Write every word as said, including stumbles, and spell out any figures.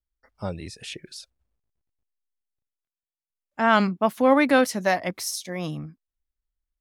on these issues? Um, before we go to the extreme,